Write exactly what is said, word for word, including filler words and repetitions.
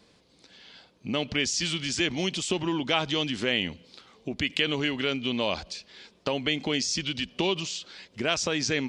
Não preciso dizer muito sobre o lugar de onde venho, o pequeno Rio Grande do Norte, tão bem conhecido de todos, graças à